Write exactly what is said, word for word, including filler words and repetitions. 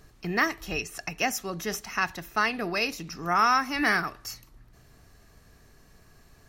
In that case, I guess we'll just have to find a way to draw him out.